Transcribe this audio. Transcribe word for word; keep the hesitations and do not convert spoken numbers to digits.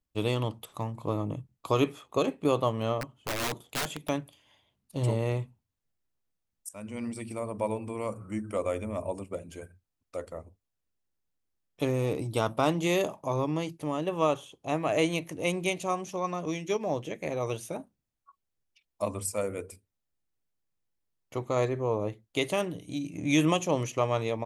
Bence de yanılttı kanka yani. Garip, garip bir adam ya. Ronaldo gerçekten Çok. ee, Sence önümüzdeki yıllarda Ballon d'Or'a büyük bir aday değil mi? Alır bence. Mutlaka. ee, ya bence alma ihtimali var. Ama en yakın, en genç almış olan oyuncu mu olacak eğer alırsa? Alırsa evet. Çok ayrı bir olay. Geçen yüz maç olmuş Lamine Yamal.